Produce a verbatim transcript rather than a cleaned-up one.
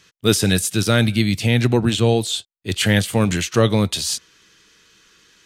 Listen, it's designed to give you tangible results. It transforms your struggle into